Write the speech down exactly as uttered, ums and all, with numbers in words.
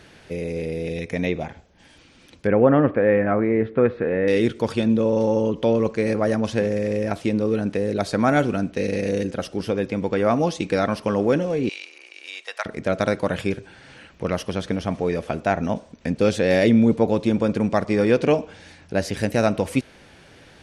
eh, que en Eibar. Pero bueno, esto es eh, ir cogiendo todo lo que vayamos eh, haciendo durante las semanas, durante el transcurso del tiempo que llevamos y quedarnos con lo bueno y, y, tratar, y tratar de corregir pues las cosas que nos han podido faltar, ¿no? Entonces eh, hay muy poco tiempo entre un partido y otro, la exigencia tanto física